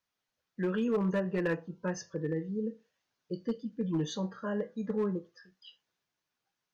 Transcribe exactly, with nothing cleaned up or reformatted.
Le rio Andalgalá qui passe près de la ville est équipé d'une centrale hydroélectrique.